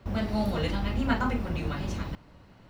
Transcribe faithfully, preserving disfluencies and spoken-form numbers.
มันงงหมดเลยทั้งนั้นที่มันต้องเป็นคนดิวมาให้ฉัน